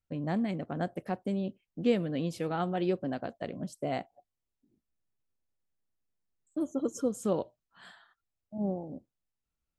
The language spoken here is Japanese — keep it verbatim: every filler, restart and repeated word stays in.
になんないのかなって勝手にゲームの印象があんまり良くなかったりもして。そうそうそうそう。も